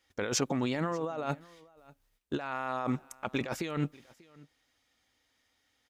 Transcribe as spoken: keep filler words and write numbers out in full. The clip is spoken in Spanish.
Pero eso, como ya no lo da la, la aplicación,